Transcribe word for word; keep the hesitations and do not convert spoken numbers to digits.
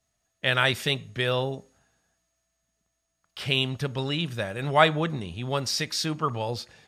And I think Bill came to believe that. And why wouldn't he? He won six Super Bowls